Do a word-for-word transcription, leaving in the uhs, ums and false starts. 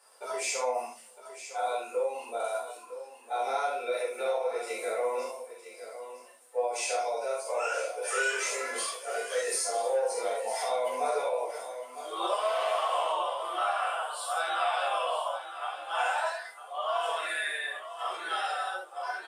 all'omba عمل و ابلاغ به دیگران با شهادت وارد به خیرشون به صلوات و محمد و